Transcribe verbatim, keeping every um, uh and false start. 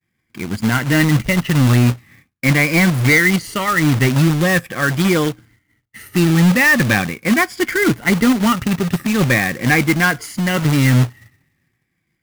It was not done intentionally, and I am very sorry that you left our deal feeling bad about it. And that's the truth. I don't want people to feel bad, and I did not snub him